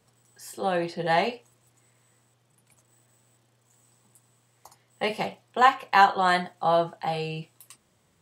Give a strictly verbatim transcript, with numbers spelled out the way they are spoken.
slow today. Okay, black outline of a